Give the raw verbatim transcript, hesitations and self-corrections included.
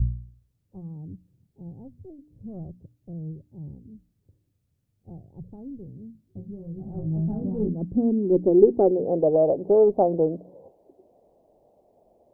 Um, I actually took a um, a, a finding, a, a, a finding, a pen with a loop on the end of it, a jury finding.